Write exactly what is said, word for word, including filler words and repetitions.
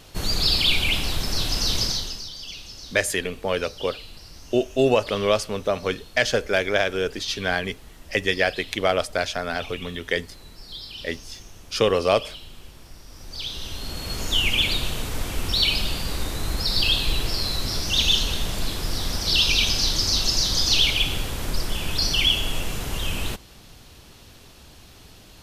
Beszélünk majd akkor. Ó- óvatlanul azt mondtam, hogy esetleg lehet olyat is csinálni egy-egy játék kiválasztásánál, hogy mondjuk egy, egy sorozat.